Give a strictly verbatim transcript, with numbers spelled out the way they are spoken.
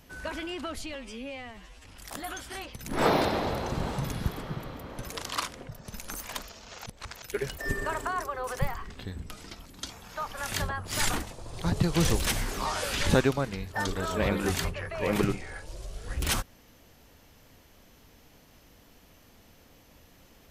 Got an Evo shield here. Level three. Got a bad one over there. Okay. Tossing up some ammo. Ah, dia kosong. Stadium mana ni? Nak yang belum. Yang belum.